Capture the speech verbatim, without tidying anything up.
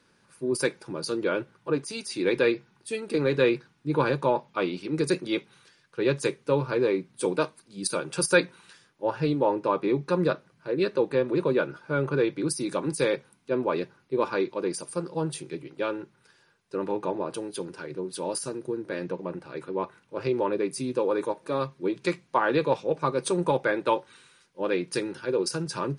膚色同埋信仰，我哋支持你哋，尊敬你哋。呢個係一個危險嘅職業，佢哋一直都喺度做得異常出色。我希望代表今日喺呢一度嘅每一個人向佢哋表示感謝，因為呢個係我哋十分安全嘅原因。特朗普講話中仲提到咗新冠病毒嘅問題，佢話：我希望你哋知道，我哋國家會擊敗呢一個可怕嘅中國病毒。我哋正喺度生產